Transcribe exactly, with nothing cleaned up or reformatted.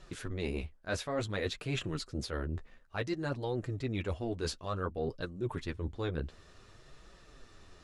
For me, as far as my education was concerned, I did not long continue to hold this honorable and lucrative employment.